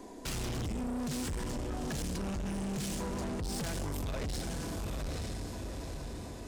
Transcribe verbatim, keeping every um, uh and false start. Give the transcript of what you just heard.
Sacrifice.